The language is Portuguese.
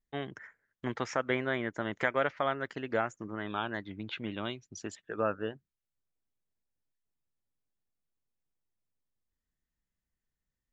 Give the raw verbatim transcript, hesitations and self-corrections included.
Não, não tô sabendo ainda também. Porque agora falaram daquele gasto do Neymar, né, de vinte milhões. Não sei se você chegou a ver.